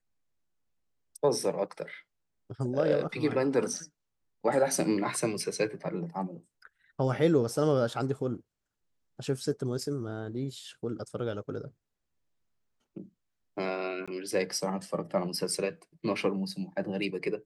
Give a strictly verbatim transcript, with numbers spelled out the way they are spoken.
بتهزر اكتر. والله يا بيكي ما. بلايندرز واحد احسن من احسن المسلسلات اللي اتعملت. هو حلو بس انا ما بقاش عندي خلق اشوف ست مواسم، ماليش خلق اتفرج على كل ده. آه مش زيك الصراحه، اتفرجت على مسلسلات اتناشر موسم وحاجات غريبه كده.